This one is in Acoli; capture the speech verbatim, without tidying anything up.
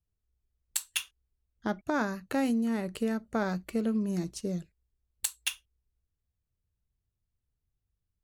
Apar ka inyayo ki apar kelo mia acel.